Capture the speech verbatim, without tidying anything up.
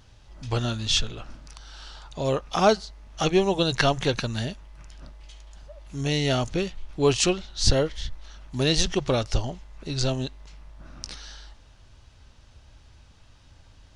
बनाना इंशाल्लाह। और आज अभी हम लोगों ने काम क्या करना है, मैं यहाँ पे वर्चुअल सर्च मैनेजर के ऊपर आता हूँ। एग्जाम